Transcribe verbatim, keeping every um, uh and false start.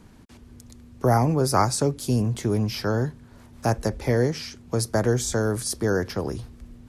Brown was also keen to ensure that the parish was better served spiritually.